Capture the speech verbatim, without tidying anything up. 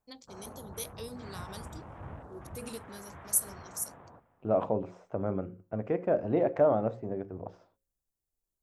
انك ان انت متضايق قوي من اللي عملته وبتجلد نز- مثلا نفسك. لا خالص تماما، انا كده كده ليه اتكلم عن نفسي نيجاتيف اصلا؟